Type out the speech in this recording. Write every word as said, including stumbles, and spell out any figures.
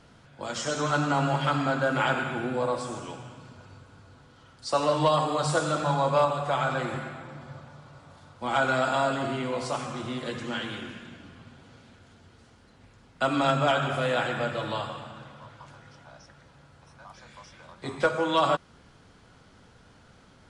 وأشهد أن محمدًا عبده ورسوله صلى الله وسلم وبارك عليه وعلى آله وصحبه أجمعين. أما بعد فيا عباد الله اتقوا الله